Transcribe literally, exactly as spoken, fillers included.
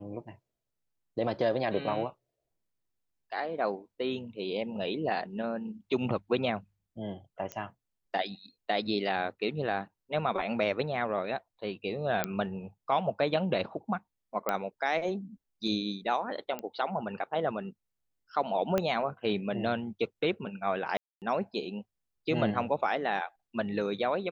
lúc nào để mà chơi với nhau được lâu á? Cái đầu tiên thì em nghĩ là nên trung thực với nhau. Ừ, tại sao? Tại tại vì là kiểu như là nếu mà bạn bè với nhau rồi á thì kiểu như là mình có một cái vấn đề khúc mắc hoặc là một cái gì đó ở trong cuộc sống mà mình cảm thấy là mình không ổn với nhau á, thì mình ừ. nên trực tiếp mình ngồi lại nói chuyện chứ ừ. mình không có phải là mình lừa dối giống